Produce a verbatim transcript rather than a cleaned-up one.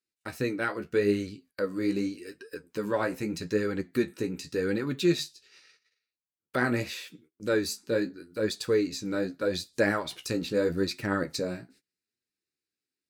I think that would be a really uh, the right thing to do and a good thing to do, and it would just banish those those, those tweets and those those doubts potentially over his character.